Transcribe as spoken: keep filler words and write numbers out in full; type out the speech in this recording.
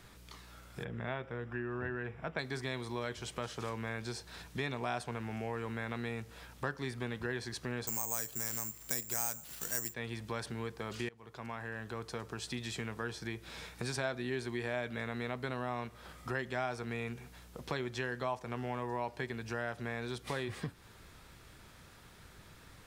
Yeah, man, I have to agree with Ray Ray. I think this game was a little extra special, though, man. Just being the last one at Memorial, man. I mean, Berkeley's been the greatest experience of my life, man. Um, thank God for everything he's blessed me with, to be able to come out here and go to a prestigious university and just have the years that we had, man. I mean, I've been around great guys. I mean, I played with Jared Goff, the number one overall pick in the draft, man. I just played